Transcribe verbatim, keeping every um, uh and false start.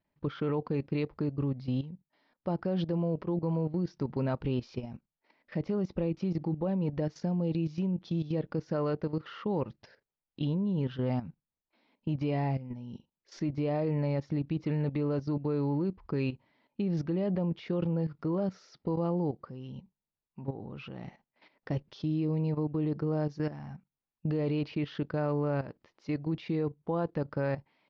по широкой крепкой груди, по каждому упругому выступу на прессе. Хотелось пройтись губами до самой резинки ярко-салатовых шорт и ниже. Идеальный, с идеальной ослепительно-белозубой улыбкой и взглядом черных глаз с поволокой. Боже, какие у него были глаза! Горячий шоколад, тягучая патока